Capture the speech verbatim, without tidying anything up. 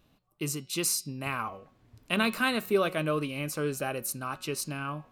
Is it just now? And I kind of feel like I know the answer is that it's not just now.